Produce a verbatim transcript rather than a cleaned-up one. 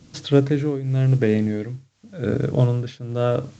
Strateji oyunlarını beğeniyorum. Ee, onun dışında